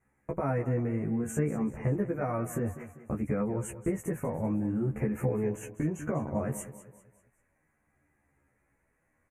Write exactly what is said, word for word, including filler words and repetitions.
Arbejde med U S A om pandabevarelse, og vi gør vores bedste for at møde Californiens ønsker og at